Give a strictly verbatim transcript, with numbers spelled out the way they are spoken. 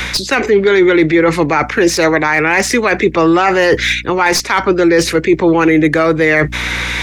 something really, really beautiful about Prince Edward Island. I see why people love it and why it's top of the list for people wanting to go there.